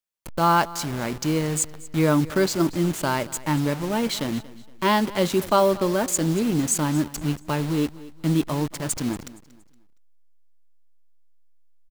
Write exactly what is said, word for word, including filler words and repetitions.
thoughts, your ideas, your own personal insights and revelation, and as you follow the lesson reading assignments week by week in the Old Testament.